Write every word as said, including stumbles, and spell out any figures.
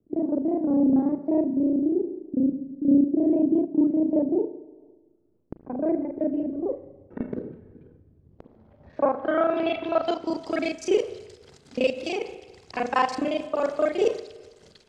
হবে, নয় মাছ আর গ্রেভি নিচে লেগে পুড়ে যাবে। আবার ঢাকা দিয়ে দেবো। সতেরো মিনিট মতো কুক করেছি ঢেকে, আর পাঁচ মিনিট পর পরই